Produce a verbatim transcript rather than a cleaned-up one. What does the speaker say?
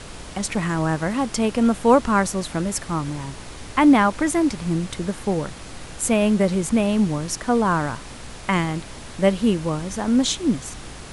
Estra, however, had taken the four parcels from his comrade, and now presented him to the four, saying that his name was Kalara, and that he was a machinist.